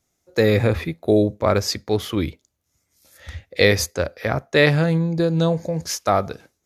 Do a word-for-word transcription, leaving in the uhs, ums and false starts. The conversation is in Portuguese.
a terra ficou para se possuir. Esta é a terra ainda não conquistada.